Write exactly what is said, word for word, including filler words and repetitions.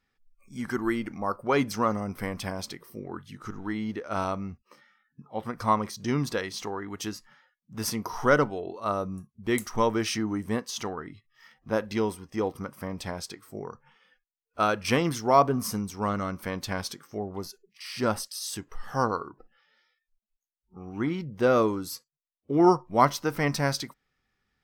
You could read Mark Waid's run on Fantastic Four. You could read um, Ultimate Comics Doomsday story, which is this incredible um, big twelve-issue event story that deals with the Ultimate Fantastic Four. Uh, James Robinson's run on Fantastic Four was just superb. Read those, or watch the Fantastic